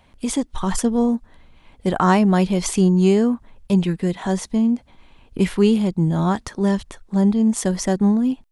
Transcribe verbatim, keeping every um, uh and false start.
Is it possible that I might have seen you and your good husband if we had not left London so suddenly?